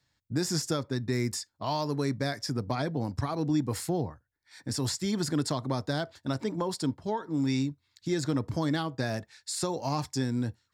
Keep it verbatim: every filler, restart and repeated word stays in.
This is stuff that dates all the way back to the Bible and probably before. And so Steve is going to talk about that. And I think most importantly, he is going to point out that so often